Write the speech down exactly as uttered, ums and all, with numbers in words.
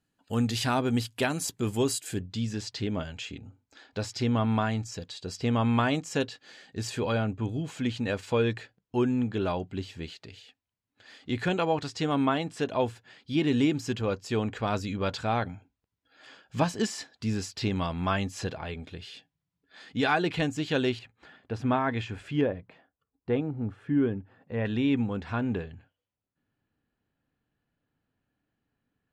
Und ich habe mich ganz bewusst für dieses Thema entschieden. Das Thema Mindset. Das Thema Mindset ist für euren beruflichen Erfolg unglaublich wichtig. Ihr könnt aber auch das Thema Mindset auf jede Lebenssituation quasi übertragen. Was ist dieses Thema Mindset eigentlich? Ihr alle kennt sicherlich das magische Viereck. Denken, fühlen, erleben und handeln.